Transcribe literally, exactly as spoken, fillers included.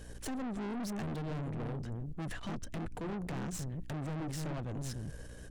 Seven rooms and a landlord, with hot and cold gas and running servants.